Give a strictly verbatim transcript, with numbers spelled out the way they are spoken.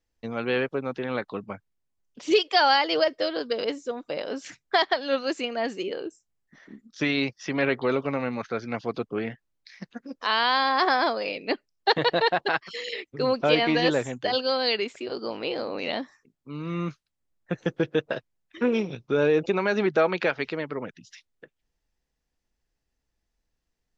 El mal bebé pues no tiene la culpa. Sí, cabal, igual todos los bebés son feos, los recién nacidos. Sí, sí me recuerdo cuando me mostraste una foto tuya. Ah, bueno, como A que ver qué dice la andas gente. algo agresivo conmigo, mira. Mm. Es que no me has invitado a mi café que me prometiste.